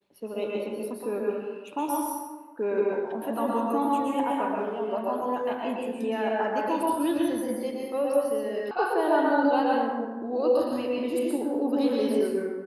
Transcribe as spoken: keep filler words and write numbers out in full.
C'est vrai et c'est pour ça que je pense qu'en fait, on doit continuer à parler, on doit continuer à éduquer, à à déconstruire ces idées fausses, heu, pas pour faire la morale ou ou autre, mais mais juste pour ouvrir les yeux.